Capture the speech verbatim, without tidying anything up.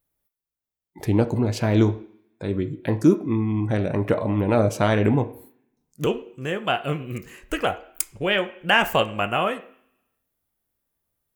thì nó cũng là sai luôn. Tại vì ăn cướp hay là ăn trộm này nó là sai rồi đúng không? Đúng, nếu mà um, tức là well, đa phần mà nói